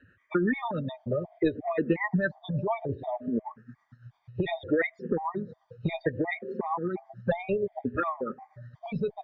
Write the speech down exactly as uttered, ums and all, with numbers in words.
The real enigma is why Dan has enjoyed himself more. He has great stories, he has a great salary, fame, and power. He's at the